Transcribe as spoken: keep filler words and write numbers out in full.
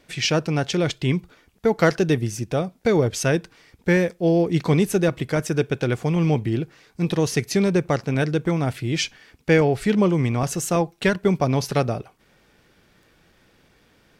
fișat în același timp pe o carte de vizită, pe website, pe o iconiță de aplicație de pe telefonul mobil, într-o secțiune de parteneri de pe un afiș, pe o firmă luminoasă sau chiar pe un panou stradal.